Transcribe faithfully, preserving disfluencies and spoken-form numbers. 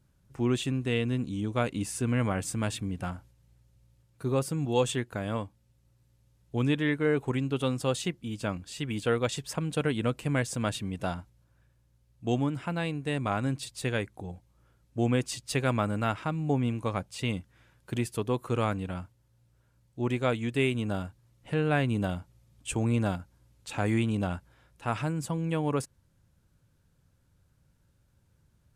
부르신 데에는 이유가 있음을 말씀하십니다. 그것은 무엇일까요? 오늘 읽을 고린도전서 십이 장 십이 절과 십삼 절을 이렇게 말씀하십니다. 몸은 하나인데 많은 지체가 있고 몸에 지체가 많으나 한 몸임과 같이 그리스도도 그러하니라. 우리가 유대인이나 헬라인이나 종이나 자유인이나 다 한 성령으로